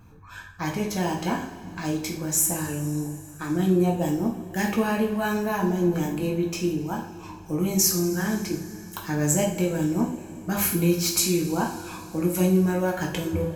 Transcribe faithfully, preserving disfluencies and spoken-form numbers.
ate taata ayitibwa Ssaalongo. Amannya gano gatwalibwa ng'amannya ag'ebitiibwa olw'ensonga nti abazadde bano bafuna ekitiibwa oluvannyuma lwa Katonda